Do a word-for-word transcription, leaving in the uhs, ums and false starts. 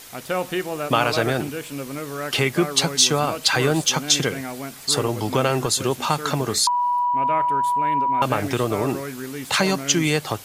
말하자면 계급 착취와 자연 착취를 서로 무관한 것으로 파악함으로써 만들어 놓은 타협주의에 덧